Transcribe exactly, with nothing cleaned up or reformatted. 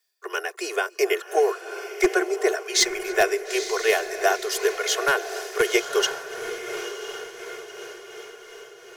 Nativa en el Core, que permite la visibilidad en tiempo real de datos de personal, proyectos